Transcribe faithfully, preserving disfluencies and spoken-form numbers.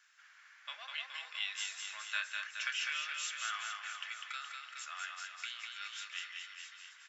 But what we know is, from that treacherous smile twinkles eyes, we love baby.